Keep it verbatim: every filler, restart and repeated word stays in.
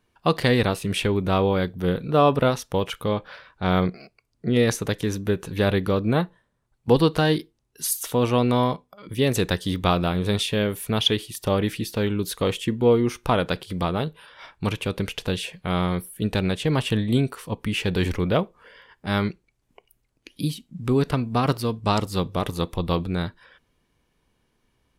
Okej, okay, raz im się udało, jakby dobra, spoczko, um, nie jest to takie zbyt wiarygodne, bo tutaj stworzono więcej takich badań, w sensie w naszej historii, w historii ludzkości było już parę takich badań, możecie o tym przeczytać um, w internecie, macie link w opisie do źródeł um, i były tam bardzo, bardzo, bardzo podobne